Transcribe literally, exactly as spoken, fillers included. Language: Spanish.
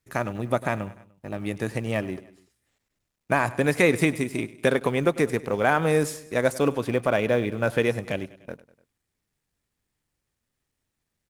bacano, muy bacano. El ambiente es genial. Y nada, tienes que ir, sí, sí, sí. Te recomiendo que te programes y hagas todo lo posible para ir a vivir unas ferias en Cali.